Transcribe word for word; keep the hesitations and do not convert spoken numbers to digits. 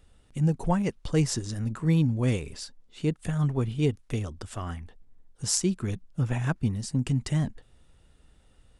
In the quiet places and the green ways, she had found what he had failed to find, the secret of happiness and content.